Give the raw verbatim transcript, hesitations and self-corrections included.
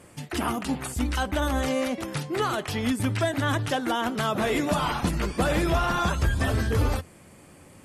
चाबुक सी अदाएं, ना चीज पे ना चलाना, भाई वाह भाई वाह।